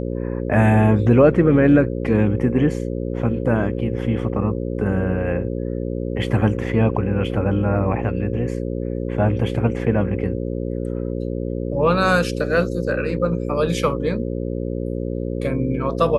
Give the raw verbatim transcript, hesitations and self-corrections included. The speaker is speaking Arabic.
آه دلوقتي بما انك آه، بتدرس، فانت اكيد في فترات آه اشتغلت فيها. كلنا اشتغلنا واحنا بندرس. فانت اشتغلت فين قبل كده؟ وانا اشتغلت تقريبا حوالي شهرين. كان يعتبر